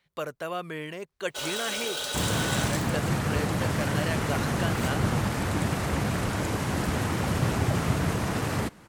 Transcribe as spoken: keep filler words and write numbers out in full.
परतावा मिळणे कठीण आहे, कारण तसे प्रयत्न करणाऱ्या ग्राहकांना